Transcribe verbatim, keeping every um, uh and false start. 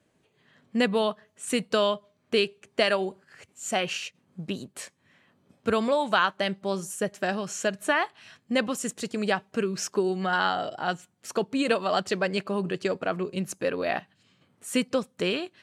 Nebo si to ty, kterou chceš být. Promlouvá tempo ze tvého srdce, nebo jsi předtím udělala průzkum a, a skopírovala třeba někoho, kdo tě opravdu inspiruje. Jsi to ty,